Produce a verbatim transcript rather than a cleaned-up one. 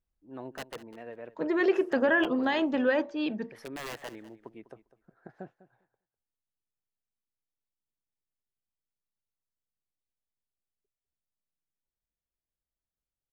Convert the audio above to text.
nunca terminé de ver. خدي بالك التجارة الأونلاين دلوقتي بت... Eso me desanimó un poquito.